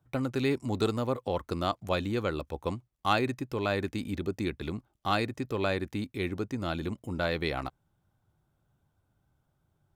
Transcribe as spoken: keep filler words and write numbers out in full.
പട്ടണത്തിലെ മുതിർന്നവർ ഓർക്കുന്ന വലിയ വെള്ളപ്പൊക്കം ആയിരത്തി തൊള്ളായിരത്തി ഇരുപത്തിയെട്ടിലും ആയിരത്തി തൊള്ളായിരത്തി എഴുപത്തിനാലിലും ഉണ്ടായവയാണ്.